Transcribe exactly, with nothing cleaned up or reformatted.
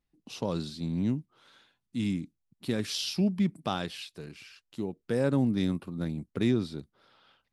sozinho e que as subpastas que operam dentro da empresa